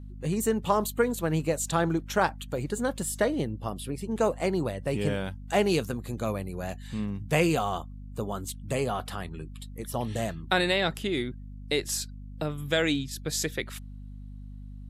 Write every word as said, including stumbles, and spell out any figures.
he's in Palm Springs when he gets time loop trapped, but he doesn't have to stay in Palm Springs. He can go anywhere. They yeah. can. Any of them can go anywhere. Mm. They are the ones. They are time looped. It's on them. And in A R Q, it's a very specific